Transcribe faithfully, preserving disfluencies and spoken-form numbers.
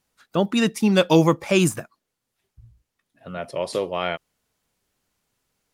Don't be the team that overpays them. And that's also why